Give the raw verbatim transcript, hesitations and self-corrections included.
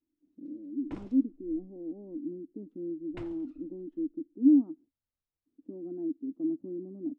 えー、マジョリティの方を向いて政治が動いていくっていうのはしょうがないっていうか、まあ、そういうものだ